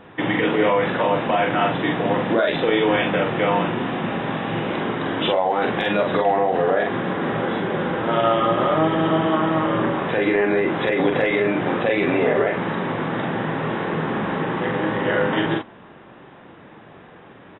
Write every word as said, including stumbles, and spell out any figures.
Because we always call it five knots before. Right. So you end up going. So I'll end up going over, right? Uh, take it in the, take, we're taking, we're taking in the air, right? Take it in the air.